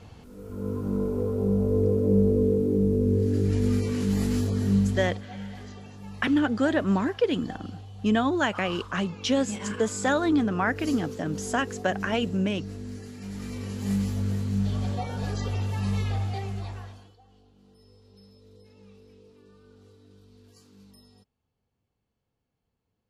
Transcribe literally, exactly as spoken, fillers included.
That I'm not good at marketing them. You know, like I, I just, yeah. the selling and the marketing of them sucks, but I make.